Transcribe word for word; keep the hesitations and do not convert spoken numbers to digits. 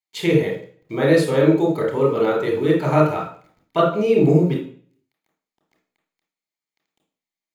छह है, मैंने स्वयं को कठोर बनाते हुए कहा था, पत्नी मुंह